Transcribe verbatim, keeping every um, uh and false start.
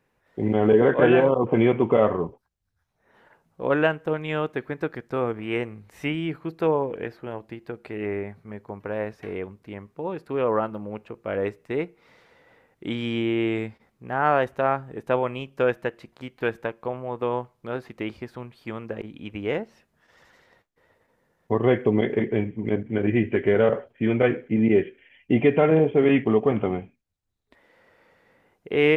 Me alegra que haya Hola, obtenido tu carro. hola Antonio, te cuento que todo bien. Sí, justo es un autito que me compré hace un tiempo. Estuve ahorrando mucho para este y nada, está, está bonito, está chiquito, está cómodo. No sé si te dije, es un Hyundai i diez. Correcto, me, eh, eh, me, me dijiste que era Hyundai i diez. ¿Y qué tal es ese vehículo? Cuéntame.